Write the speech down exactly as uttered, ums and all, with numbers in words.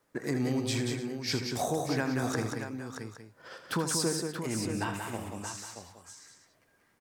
Et mon Dieu, je proclamerai, toi seul es ma force.